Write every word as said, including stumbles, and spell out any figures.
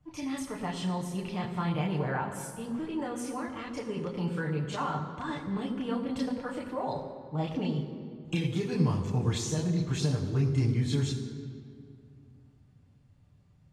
Tenaz professionals you can't find anywhere else, including those who aren't actively looking for a new job, but might be open to the perfect role, like me. In a given month, over seventy percent of LinkedIn users